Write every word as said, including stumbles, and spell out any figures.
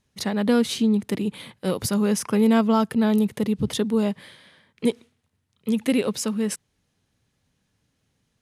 třeba na další, některý uh, obsahuje skleněná vlákna, některý potřebuje, ně, některý obsahuje